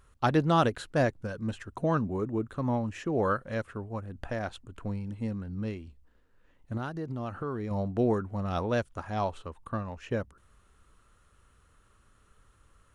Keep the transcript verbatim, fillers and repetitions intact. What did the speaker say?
I did not expect that Mister Cornwood would come on shore after what had passed between him and me, and I did not hurry on board when I left the house of Colonel Shepard.